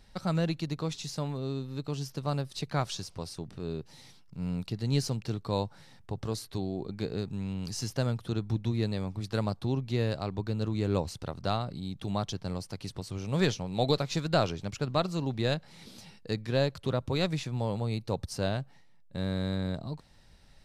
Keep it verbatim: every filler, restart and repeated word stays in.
Amery, kiedy kości są wykorzystywane w ciekawszy sposób, kiedy nie są tylko po prostu systemem, który buduje, nie wiem, jakąś dramaturgię albo generuje los, prawda? I tłumaczy ten los w taki sposób, że no wiesz, no, mogło tak się wydarzyć. Na przykład bardzo lubię grę, która pojawi się w mo mojej topce,